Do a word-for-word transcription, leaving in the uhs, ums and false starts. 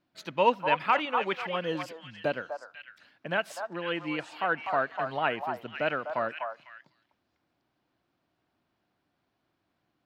to both of them, how do you know which one is better? And that's really the hard part in life, is the better part.